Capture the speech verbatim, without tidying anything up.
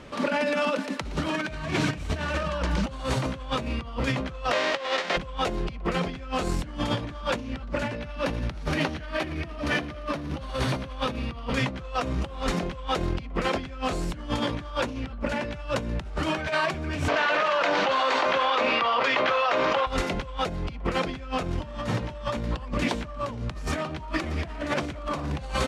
Пролет, гуляй, народ, вот он, Новый год, вот и пробьет всю ночь напролет. Встречай Новый год, вот он, Новый год, вот, вот и пробьет всю ночь напролет. Гуляй, весь народ, вот он, Новый год, вот, вот и пробьет, вот, вот он пришел, все будет хорошо.